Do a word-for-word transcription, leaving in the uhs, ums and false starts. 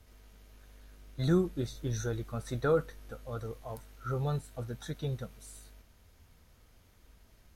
Lu is usually considered the author of "Romance of the Three Kingdoms".